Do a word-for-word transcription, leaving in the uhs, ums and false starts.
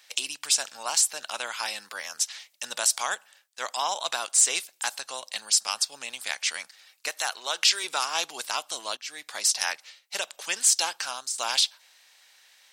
eighty percent less than other high-end brands. And the best part? They're all about safe, ethical, and responsible manufacturing. Get that luxury vibe without the luxury price tag. Hit up quince.com slash